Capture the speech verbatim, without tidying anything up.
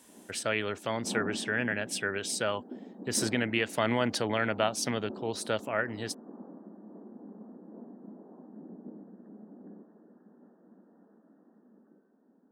or cellular phone service or internet service. So this is going to be a fun one to learn about some of the cool stuff, art and history.